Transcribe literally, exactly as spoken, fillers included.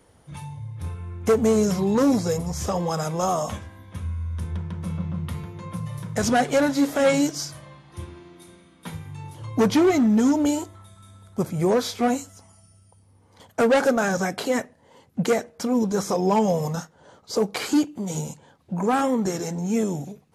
It means losing someone I love. As my energy fades, would you renew me with your strength? I recognize I can't get through this alone, so keep me grounded in you